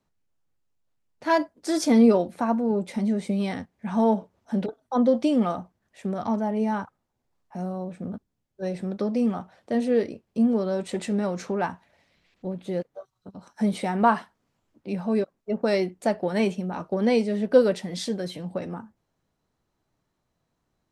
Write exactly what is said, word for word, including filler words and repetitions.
他之前有发布全球巡演，然后很多地方都定了，什么澳大利亚，还有什么，对，什么都定了，但是英国的迟迟没有出来，我觉得很悬吧。以后有机会在国内听吧，国内就是各个城市的巡回嘛。